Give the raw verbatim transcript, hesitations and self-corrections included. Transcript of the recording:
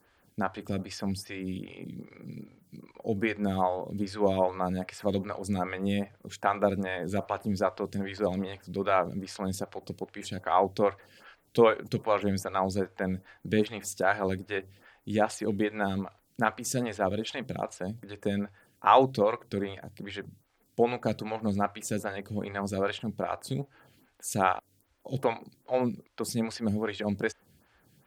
Napríklad by som si objednal vizuál na nejaké svadobné oznámenie. Štandardne zaplatím za to, ten vizuál mi niekto dodá, vyslovene sa pod to podpíše ako autor. To, to považujem za naozaj ten bežný vzťah, ale kde ja si objednám napísanie záverečnej práce, kde ten autor, ktorý akobyže ponúka tú možnosť napísať za niekoho iného záverečnú prácu, sa o tom, on, to si nemusíme hovoriť, že on presne